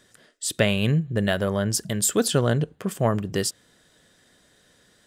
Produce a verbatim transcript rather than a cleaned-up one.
Spain, the Netherlands, and Switzerland performed this.